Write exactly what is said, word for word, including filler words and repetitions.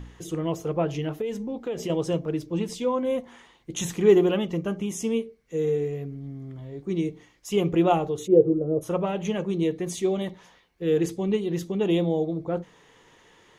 sulla nostra pagina Facebook, siamo sempre a disposizione e ci scrivete veramente in tantissimi, eh, quindi sia in privato sia sulla nostra pagina, quindi attenzione, eh, risponde, risponderemo comunque.